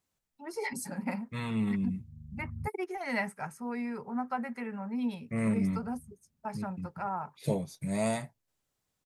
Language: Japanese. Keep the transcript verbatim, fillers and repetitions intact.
厳しいですよね。うん。絶対できないじゃないですか。そういうお腹出てるのに、うウエストん。出すファッションとか、そうですね。